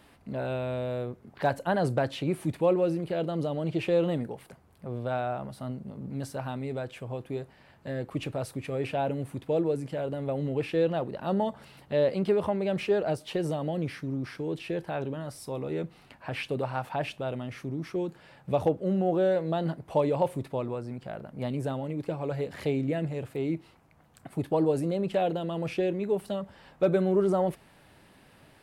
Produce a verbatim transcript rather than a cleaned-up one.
قطعا از بچگی فوتبال بازی می‌کردم زمانی که شعر نمی‌گفتم و مثلا مثل همه بچه‌ها توی کوچه پس کوچه های شهرمون فوتبال بازی کردم و اون موقع شعر نبوده. اما این که بخوام بگم شعر از چه زمانی شروع شد، شعر تقریبا از سالهای هشتاد و هفت هشت برای من شروع شد و خب اون موقع من پایه ها فوتبال بازی می‌کردم، یعنی زمانی بود که حالا خیلی هم حرفه‌ای فوتبال بازی نمی‌کردم اما شعر می‌گفتم و به مرور زمان